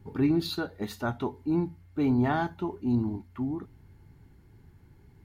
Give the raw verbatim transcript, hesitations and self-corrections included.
Prince è stato impegnato in un tour